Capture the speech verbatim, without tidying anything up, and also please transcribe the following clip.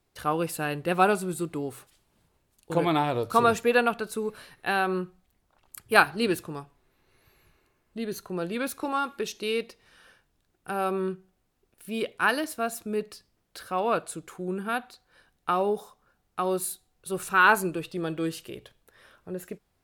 traurig sein. Der war doch sowieso doof. Oder, kommen wir nachher dazu. Kommen wir später noch dazu. Ähm, ja, Liebeskummer. Liebeskummer. Liebeskummer besteht ähm, wie alles, was mit Trauer zu tun hat, auch aus so Phasen, durch die man durchgeht. Und es gibt